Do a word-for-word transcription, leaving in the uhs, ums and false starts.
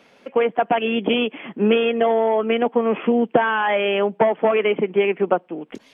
Questa Parigi meno, meno conosciuta e un po' fuori dai sentieri più battuti.